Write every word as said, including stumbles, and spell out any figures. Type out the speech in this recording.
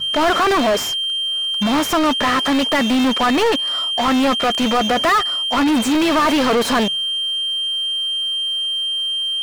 पर्खनुहोस्, मसँग प्राथमिकता दिनुपर्ने अन्य प्रतिबद्धता अनि जिम्मेवारीहरू छन्।